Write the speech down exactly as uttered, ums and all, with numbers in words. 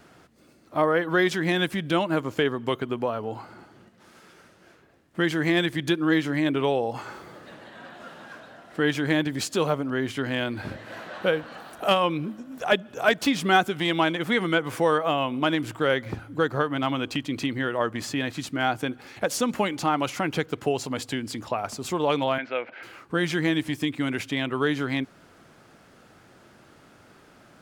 All right, raise your hand if you don't have a favorite book of the Bible. Raise your hand if you didn't raise your hand at all. Raise your hand if you still haven't raised your hand. Hey, um, I, I teach math at V M I. If we haven't met before, um, my name's Greg, Greg Hartman. I'm on the teaching team here at R B C, and I teach math. And at some point in time, I was trying to check the pulse of my students in class. So sort of along the lines of, raise your hand if you think you understand, or raise your hand